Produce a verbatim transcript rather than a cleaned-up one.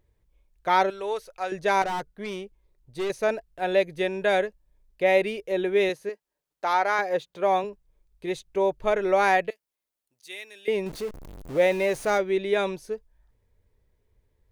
Carlos Alazraqui, जेसन Alexander, Cary Elwes, तारा strong, Christopher Lloyd, Jane Lynch, Vanessa Williams.